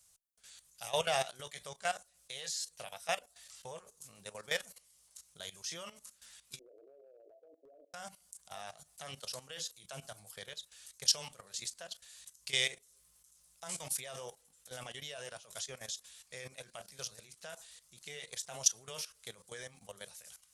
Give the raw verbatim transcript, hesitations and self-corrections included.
Ahora lo que toca es trabajar por devolver la ilusión y la confianza a tantos hombres y tantas mujeres que son progresistas, que han confiado en la mayoría de las ocasiones en el Partido Socialista y que estamos seguros que lo pueden volver a hacer.